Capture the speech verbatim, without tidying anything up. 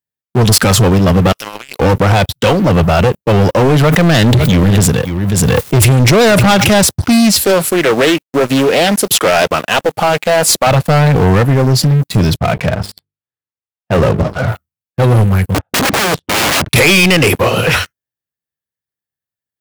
We'll discuss what we love about the movie, or perhaps don't love about it, but we'll always recommend you revisit it. You revisit it. If you enjoy our podcast, please feel free to rate, review, and subscribe on Apple Podcasts, Spotify, or wherever you're listening to this podcast. Hello, brother. Hello, Michael. Cain and Abel.